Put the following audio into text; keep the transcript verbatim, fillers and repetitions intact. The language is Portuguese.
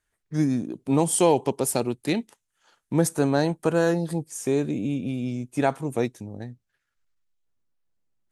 que não só para passar o tempo, mas também para enriquecer e, e tirar proveito, não é?